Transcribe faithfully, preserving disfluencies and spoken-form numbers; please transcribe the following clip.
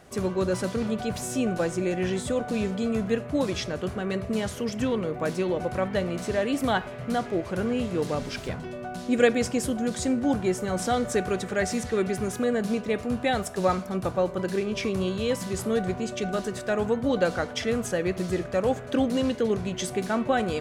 Этого года сотрудники ФСИН возили режиссерку Евгению Беркович, на тот момент не осужденную по делу об оправдании терроризма, на похороны ее бабушки. Европейский суд в Люксембурге снял санкции против российского бизнесмена Дмитрия Пумпянского. Он попал под ограничение ЕС весной две тысячи двадцать второго года как член Совета директоров трубной металлургической компании.